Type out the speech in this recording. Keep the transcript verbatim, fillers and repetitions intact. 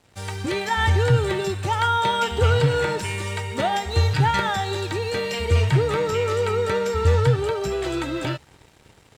Bila dulu kau tulus menyintai diriku,